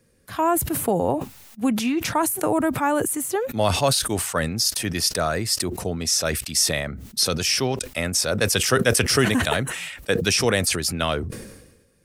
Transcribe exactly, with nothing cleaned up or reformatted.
cars before. Would you trust the autopilot system? My high school friends to this day still call me Safety Sam. So the short answer, that's a true that's a true nickname, but the short answer is no.